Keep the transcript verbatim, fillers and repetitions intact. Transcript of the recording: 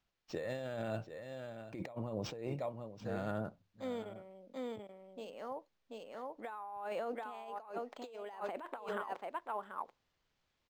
sẽ sẽ kỳ công hơn một xí, kỳ công hơn một xí. Đó. Ừ, ừ, hiểu, hiểu. Rồi, ok, rồi, còn okay. chiều là phải bắt đầu học, là phải bắt đầu học.